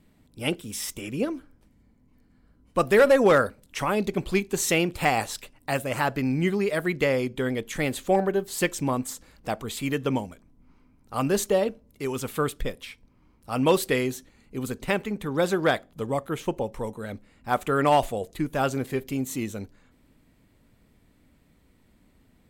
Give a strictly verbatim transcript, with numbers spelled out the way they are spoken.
Yankee Stadium? But there they were, trying to complete the same task as they had been nearly every day during a transformative six months that preceded the moment. On this day, it was a first pitch. On most days, it was attempting to resurrect the Rutgers football program after an awful two thousand fifteen season